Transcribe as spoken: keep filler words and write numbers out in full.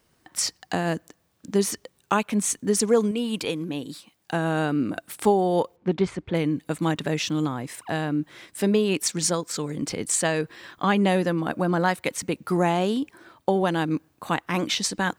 uh, there's I can there's a real need in me um, for the discipline of my devotional life. Um, for me, it's results oriented. So I know that my, when my life gets a bit grey, or when I'm quite anxious about